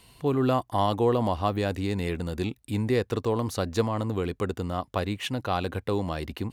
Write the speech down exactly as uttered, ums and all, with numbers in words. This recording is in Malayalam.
പോലുള്ള ആഗോള മഹാവ്യാധിയെ നേരിടുന്നതിൽ ഇന്ത്യ എത്രത്തോളം സജ്ജമാണെന്ന് വെളിപ്പെടുത്തുന്ന പരീക്ഷണ കാലഘട്ടവുമായിരിക്കും